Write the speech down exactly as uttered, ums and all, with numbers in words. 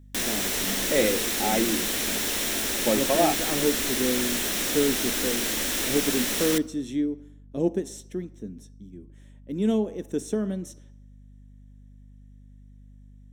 É, aí pode falar. I hope today stirs your faith. I hope it encourages you. I hope it strengthens you. And you know, if the sermons